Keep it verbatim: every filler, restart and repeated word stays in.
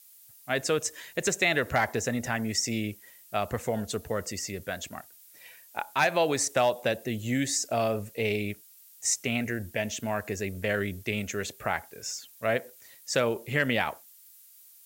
right? So it's it's a standard practice. Anytime you see uh, performance reports, you see a benchmark. I've always felt that the use of a standard benchmark is a very dangerous practice, right? So hear me out.